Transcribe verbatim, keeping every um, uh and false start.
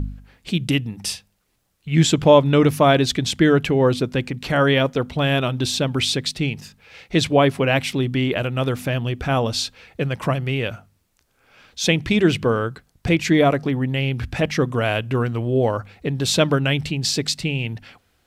He didn't. Yusupov notified his conspirators that they could carry out their plan on December sixteenth. His wife would actually be at another family palace in the Crimea. Saint Petersburg, patriotically renamed Petrograd during the war, in December nineteen sixteen,